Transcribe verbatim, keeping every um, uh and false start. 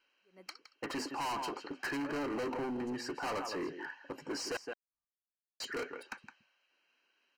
It is part of the Cougar local municipality of the Seine district.